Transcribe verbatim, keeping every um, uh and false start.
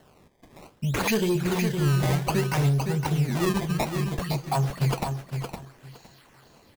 Diese Regeln sind einen kontinuierlichen Betrieb ausgesetzt.